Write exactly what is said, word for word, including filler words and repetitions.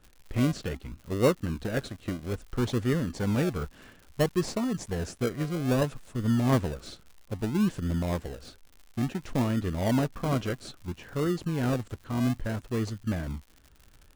painstaking, a workman to execute with perseverance and labor. But besides this, there is a love for the marvelous, a belief in the marvelous, intertwined in all my projects, which hurries me out of the common pathways of men.